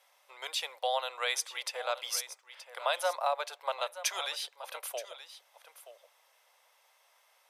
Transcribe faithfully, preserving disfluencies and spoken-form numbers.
München Born and Raised Retailer Biesten. Gemeinsam arbeitet man natürlich auf dem Forum.